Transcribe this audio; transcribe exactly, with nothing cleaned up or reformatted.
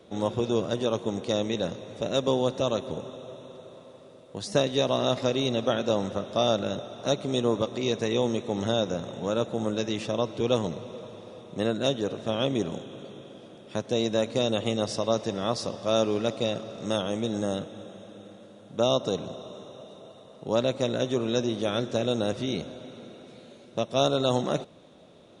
وخذوا أجركم كاملا، فأبوا وتركوا، واستأجر آخرين بعدهم فقال أكملوا بقية يومكم هذا ولكم الذي شرطت لهم من الأجر، فعملوا حتى إذا كان حين صلاة العصر قالوا لك ما عملنا باطل ولك الأجر الذي جعلت لنا فيه، فقال لهم أكملوا